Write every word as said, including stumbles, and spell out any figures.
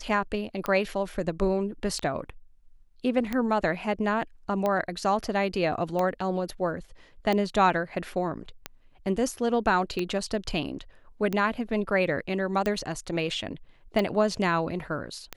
happy and grateful for the boon bestowed. Even her mother had not a more exalted idea of Lord Elmwood's worth than his daughter had formed, and this little bounty just obtained would not have been greater in her mother's estimation than it was now in hers.